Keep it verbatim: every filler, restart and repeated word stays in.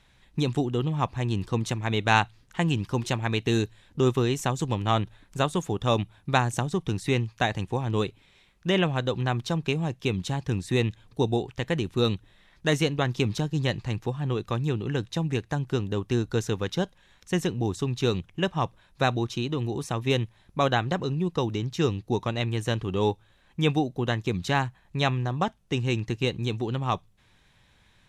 Nhiệm vụ đầu năm học hai nghìn không trăm hai mươi ba hai nghìn không trăm hai mươi tư đối với giáo dục mầm non, giáo dục phổ thông và giáo dục thường xuyên tại thành phố Hà Nội. Đây là hoạt động nằm trong kế hoạch kiểm tra thường xuyên của Bộ tại các địa phương. Đại diện đoàn kiểm tra ghi nhận thành phố Hà Nội có nhiều nỗ lực trong việc tăng cường đầu tư cơ sở vật chất, xây dựng bổ sung trường, lớp học và bố trí đội ngũ giáo viên, bảo đảm đáp ứng nhu cầu đến trường của con em nhân dân thủ đô. Nhiệm vụ của đoàn kiểm tra nhằm nắm bắt tình hình thực hiện nhiệm vụ năm học.